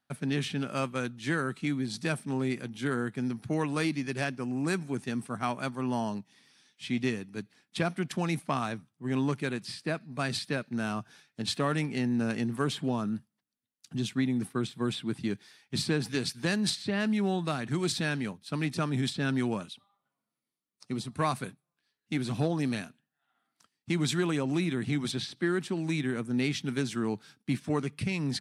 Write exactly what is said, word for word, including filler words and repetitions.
definition of a jerk. He was definitely a jerk, and the poor lady that had to live with him for however long she did. But chapter twenty-five, we're going to look at it step by step now, and starting in uh, in verse one, just reading the first verse with you. It says this: Then Samuel died. Who was Samuel? Somebody tell me who Samuel was. He was a prophet. He was a holy man. He was really a leader. He was a spiritual leader of the nation of Israel before the kings